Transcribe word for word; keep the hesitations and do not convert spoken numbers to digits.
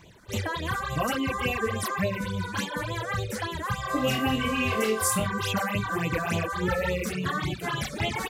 Voluntary pain. When I needed sunshine, I got rain.